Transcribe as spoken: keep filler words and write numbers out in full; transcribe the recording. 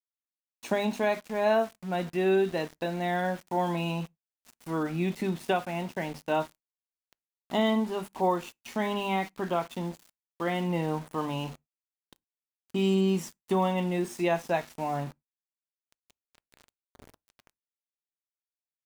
Train Track Trev, my dude that's been there for me for YouTube stuff and train stuff. And, of course, Trainiac Productions, brand new for me. He's doing a new C S X line.